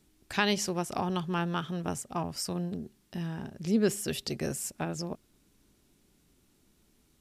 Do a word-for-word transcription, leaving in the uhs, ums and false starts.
kann ich sowas auch nochmal machen, was auf so ein äh, Liebessüchtiges, also